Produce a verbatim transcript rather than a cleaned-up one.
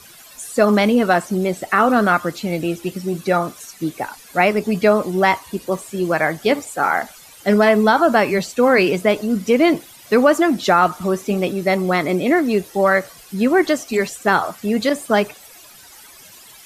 so many of us miss out on opportunities because we don't speak up, right? Like we don't let people see what our gifts are. And what I love about your story is that you didn't, there was no job posting that you then went and interviewed for. You were just yourself. You just like